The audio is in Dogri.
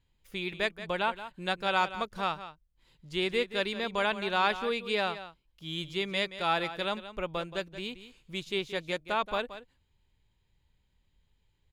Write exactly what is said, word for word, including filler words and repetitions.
फीडबैक बड़ा नकारात्मक हा, जेह्दे करी में बड़ा निराश होई गेआ की जे में कार्यक्रम प्रबंधक दी विशेषज्ञता पर